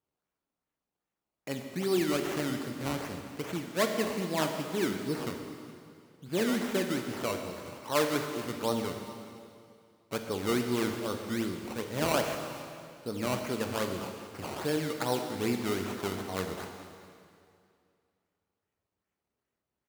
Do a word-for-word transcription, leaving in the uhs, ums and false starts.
and feeling like showing compassion. But see, what does he want to do? Listen. Then he said to his disciples, the harvest is abundant, but the laborers are few. So ask the master of the harvest to send out laborers to the harvest.